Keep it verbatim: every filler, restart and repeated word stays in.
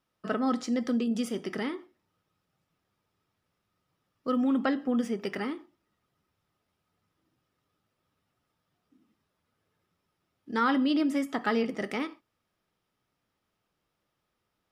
அப்புறமா ஒரு சின்ன துண்டு இஞ்சி சேர்த்துக்கிறேன். ஒரு மூணு பல் பூண்டு சேர்த்துக்கிறேன். நாலு மீடியம் சைஸ் தக்காளி எடுத்திருக்கேன்.